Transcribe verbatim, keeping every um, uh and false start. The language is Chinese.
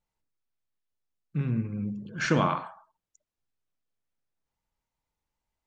嗯，是吗？